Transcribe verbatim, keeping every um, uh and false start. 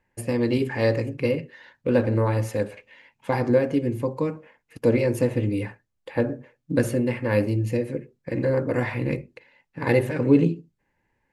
عايز تعمل ايه في حياتك الجاية؟ يقول لك ان هو عايز يسافر. فاحنا دلوقتي بنفكر في طريقة نسافر بيها. حلو. بس ان احنا عايزين نسافر ان انا ابقى رايح هناك عارف اولي